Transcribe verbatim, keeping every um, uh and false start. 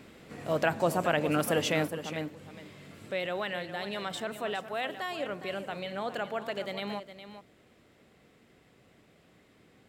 otras cosas para que no se lo lleven también. Pero bueno, el daño mayor fue la puerta y rompieron también otra puerta que tenemos